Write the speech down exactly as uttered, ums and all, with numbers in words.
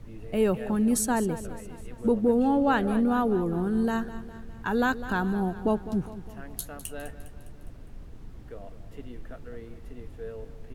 ẹyọ̀kan nísàlẹ̀. Gbogbo wọn wà nínú àwòrán ńlá alákàámọ́ pọ́pù.